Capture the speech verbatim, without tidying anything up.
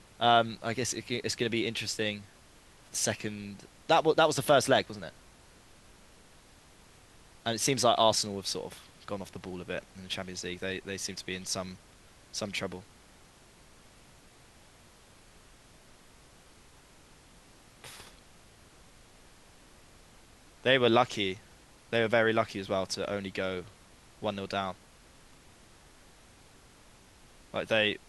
Um, I guess it, it's going to be interesting. Second, that was that was the first leg, wasn't it? And it seems like Arsenal have sort of gone off the ball a bit in the Champions League. They they seem to be in some some trouble. They were lucky. They were very lucky as well to only go one nil down. Like they